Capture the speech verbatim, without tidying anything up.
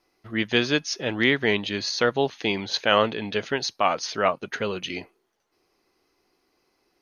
revisits and rearranges several themes found in different spots throughout the trilogy.